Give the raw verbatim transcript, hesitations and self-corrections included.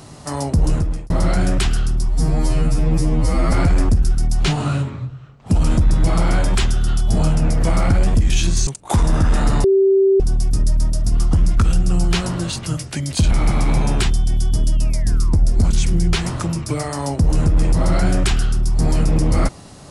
Nothing child. Watch me make them bow one by one by.